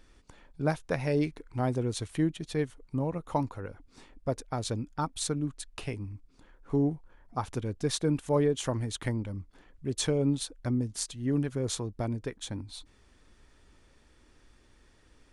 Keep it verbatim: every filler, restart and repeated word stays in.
Left The Hague neither as a fugitive nor a conqueror, but as an absolute king, who, after a distant voyage from his kingdom, returns amidst universal benedictions.